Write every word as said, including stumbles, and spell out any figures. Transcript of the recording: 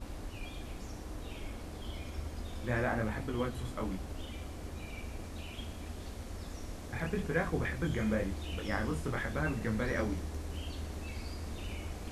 لا لا، انا بحب الوايت صوص قوي. بحب الفراخ وبحب الجمبري، يعني بص بحبها بالجمبري قوي.